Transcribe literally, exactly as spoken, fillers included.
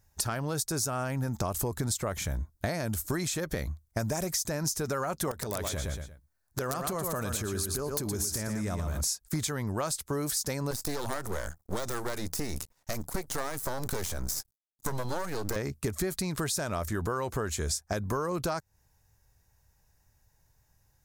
Timeless design and thoughtful construction. And free shipping. And that extends to their outdoor collection. Their outdoor, outdoor furniture, furniture is built to withstand the elements, featuring rust-proof stainless steel hardware, weather-ready teak, and quick-dry foam cushions. For Memorial Day, get fifteen percent off your Burrow purchase at burrow dot com.